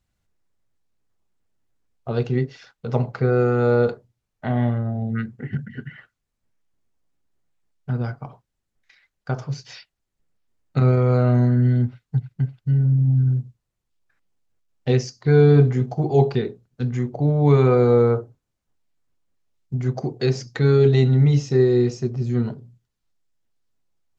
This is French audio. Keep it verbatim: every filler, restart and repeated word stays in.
avec lui. Donc, euh, on- ah, d'accord. Quatre aussi. Euh, hmm, Est-ce que du coup, ok. Du coup, euh, du coup, est-ce que l'ennemi c'est c'est des humains?